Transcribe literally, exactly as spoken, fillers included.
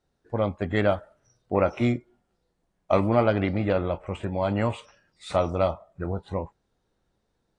por Antequera, por aquí, alguna lagrimilla en los próximos años saldrá de vuestros